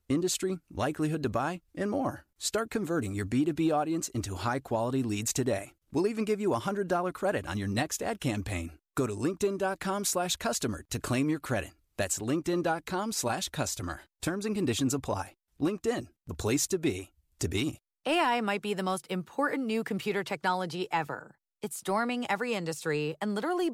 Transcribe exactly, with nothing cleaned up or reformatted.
industry, likelihood to buy, and more. Start converting your B two B audience into high-quality leads today. We'll even give you a one hundred dollars credit on your next ad campaign. Go to linkedin.com slash customer to claim your credit. That's linkedin.com slash customer. Terms and conditions apply. LinkedIn, the place to be, to be. A I might be the most important new computer technology ever. It's storming every industry and literally